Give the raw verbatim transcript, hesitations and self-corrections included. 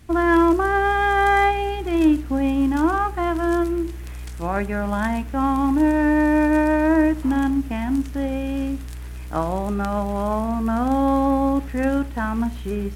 Thou mighty Queen of heaven, for your like on earth none can see. Oh no, oh no, true Thomas, she